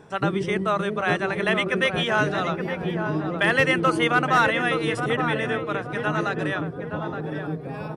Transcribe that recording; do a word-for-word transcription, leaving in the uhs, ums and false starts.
ਸਾਡਾ ਵਿਸ਼ੇਸ਼ ਤੌਰ 'ਤੇ ਉਪਰਾਇਆ ਚੱਲ ਗਿਆ। ਲੈ ਵੀ ਕਿਤੇ ਕੀ ਹਾਲ ਚਾਲ ਆ? ਪਹਿਲੇ ਦਿਨ ਤੋਂ ਸੇਵਾ ਨਿਭਾ ਰਹੇ ਹੋ ਇਸ ਖੇਡ ਮੇਲੇ ਦੇ ਉੱਪਰ, ਕਿੱਦਾਂ ਦਾ ਲੱਗ ਰਿਹਾ? ਕਿੱਦਾਂ ਦਾ ਲੱਗ ਰਿਹਾ?